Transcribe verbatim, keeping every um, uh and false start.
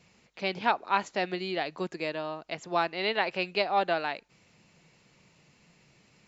can help us family like go together as one and then like can get all the like